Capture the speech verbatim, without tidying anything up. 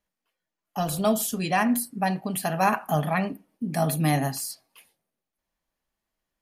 Els nous sobirans van conservar el rang dels medes.